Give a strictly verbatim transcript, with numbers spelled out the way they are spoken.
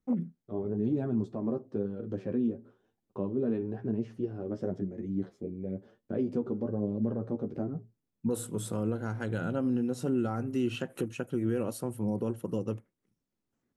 اه ده اللي يعمل مستعمرات آه، بشريه قابله لان احنا نعيش فيها، مثلا في المريخ، في ال... في اي كوكب بره بره الكوكب بتاعنا. بص بص هقول لك على حاجة. أنا من الناس اللي عندي شك بشكل كبير أصلا في موضوع الفضاء ده.